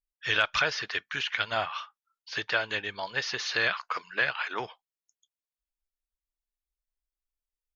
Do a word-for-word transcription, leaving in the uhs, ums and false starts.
Et la presse était plus qu'un art, c'était un élément nécessaire comme l'air et l'eau.